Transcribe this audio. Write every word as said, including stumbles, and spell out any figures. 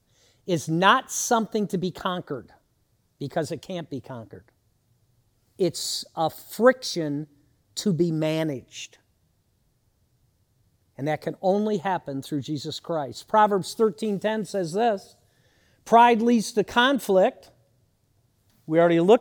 is not something to be conquered, because it can't be conquered. It's a friction to be managed. And that can only happen through Jesus Christ. Proverbs thirteen ten says this, pride leads to conflict. We already looked